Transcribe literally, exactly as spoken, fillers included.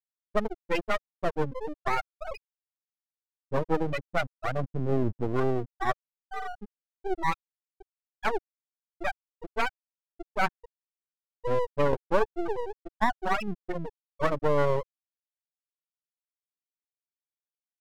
some of the breakouts that were made last night don't really make sense. Why don't you move the rules up? Yeah, exactly. Exactly. So, so what we do is, that line is going to go